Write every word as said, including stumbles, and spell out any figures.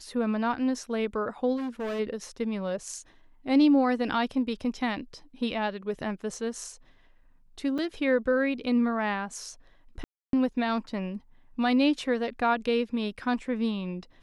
to a monotonous labor wholly void of stimulus, any more than I can be content," he added with emphasis, "to live here buried in morass, passing with mountain, my nature that God gave me contravened,